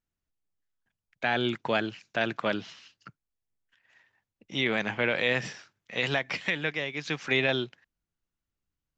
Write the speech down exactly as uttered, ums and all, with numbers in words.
Tal cual, tal cual. Y bueno, pero es, es, la, es lo que hay que sufrir al,